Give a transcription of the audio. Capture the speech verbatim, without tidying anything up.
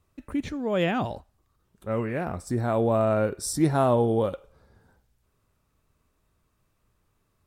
Creature Royale. Oh yeah, see how uh, see how